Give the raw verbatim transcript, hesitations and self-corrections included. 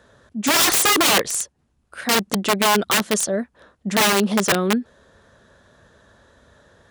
"Draw sabres!" cried the dragoon officer, drawing his own.